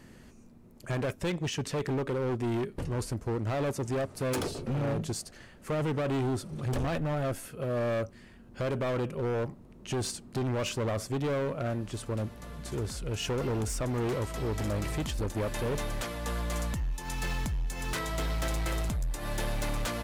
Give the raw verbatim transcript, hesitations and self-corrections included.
And I think we should take a look at all the most important highlights of the update, mm-hmm. uh, just for everybody who's, who might not have uh, heard about it or just didn't watch the last video and just want to do a short little summary of all the main features of the update.